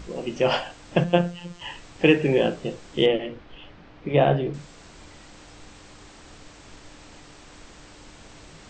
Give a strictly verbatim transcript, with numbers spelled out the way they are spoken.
말이죠. 그랬던 것 같아요. 예. 그게 아주